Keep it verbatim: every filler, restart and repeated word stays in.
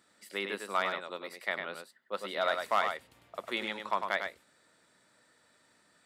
Its latest line of Lumix cameras was the L X five, a premium compact